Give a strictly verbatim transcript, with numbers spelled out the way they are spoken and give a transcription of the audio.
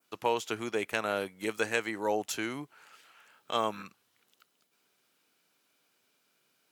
as opposed to who they kind of give the heavy role to. Um,